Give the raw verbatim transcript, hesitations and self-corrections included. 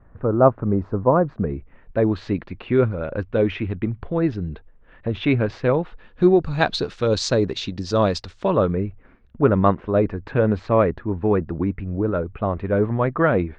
If her love for me survives me, they will seek to cure her as though she had been poisoned, and she herself, who will perhaps at first say that she desires to follow me, will a month later turn aside to avoid the weeping willow planted over my grave.